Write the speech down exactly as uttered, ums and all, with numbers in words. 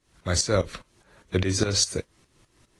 myself, the disaster